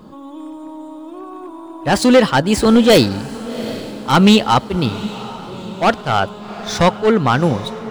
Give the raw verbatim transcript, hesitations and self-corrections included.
রাসূলের হাদিস অনুযায়ী আমি আপনি অর্থাৎ সকল মানুষ